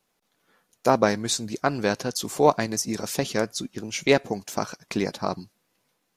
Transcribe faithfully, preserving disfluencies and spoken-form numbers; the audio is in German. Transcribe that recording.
Dabei müssen die Anwärter zuvor eines ihrer Fächer zu ihrem Schwerpunktfach erklärt haben.